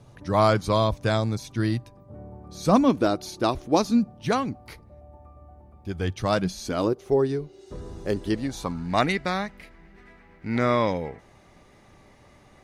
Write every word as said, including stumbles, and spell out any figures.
drives off down the street. Some of that stuff wasn't junk. Did they try to sell it for you and give you some money back? No.